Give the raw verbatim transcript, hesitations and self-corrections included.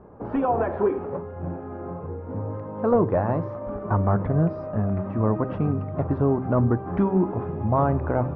See y'all next week. Hello guys, I'm Martinus and you are watching episode number two of Minecraft